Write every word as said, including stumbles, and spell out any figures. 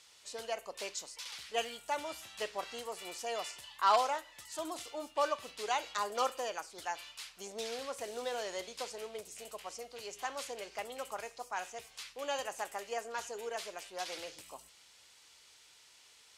de arcotechos, rehabilitamos deportivos, museos. Ahora somos un polo cultural al norte de la ciudad. Disminuimos el número de delitos en un veinticinco por ciento y estamos en el camino correcto para ser una de las alcaldías más seguras de la Ciudad de México.